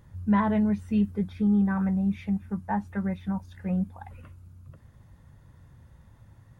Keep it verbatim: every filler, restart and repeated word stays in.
Madden received a Genie nomination for Best Original Screenplay.